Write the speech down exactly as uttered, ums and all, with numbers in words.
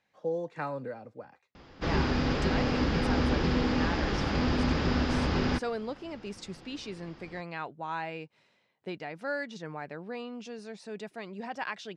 whole calendar out of whack. Yeah, and I think it sounds like it really matters for these trees. So in looking at these two species and figuring out why they diverged and why their ranges are so different, you had to actually